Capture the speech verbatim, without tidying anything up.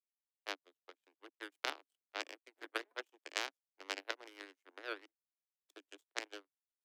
have those questions with their spouse. I, I think they're great questions to ask, no matter how many years you're married, to just kind of